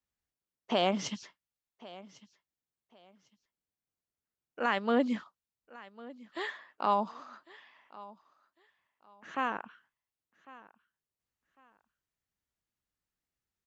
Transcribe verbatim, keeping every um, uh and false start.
แพงใช่ไหมแพงใช่ไหมแพงใช่ไหมหลายหมื่นอยู่หลายหมื่นอยู่อ๋ออ๋ออ๋อค่ะค่ะค่ะ